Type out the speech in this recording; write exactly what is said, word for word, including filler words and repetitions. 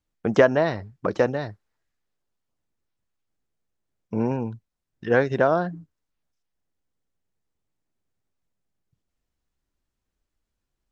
Bên trên đó, bờ trên đó. Ừ, thì đó, thì đó.